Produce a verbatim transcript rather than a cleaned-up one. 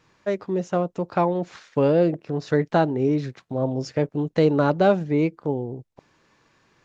Aí começava a tocar um funk, um sertanejo, tipo, uma música que não tem nada a ver com,